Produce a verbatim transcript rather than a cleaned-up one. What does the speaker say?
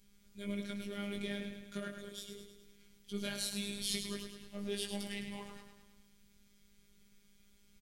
Then when it comes around again, the card goes through. So that's the secret of this homemade motor.